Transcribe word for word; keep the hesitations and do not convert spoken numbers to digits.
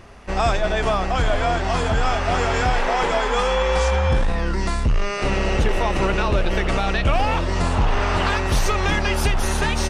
Ah, ja, Neymar. Oi, oi, oi, oi, oi, oi, oi, oi, oi. Too far for Ronaldo to think about it. Oh! Absolutely sensational!